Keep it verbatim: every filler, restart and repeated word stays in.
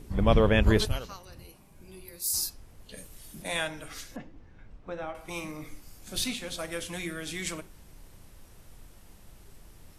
The mother of Andrea Snyder. Holiday, New Year's. Okay. And without being facetious, I guess New Year is usually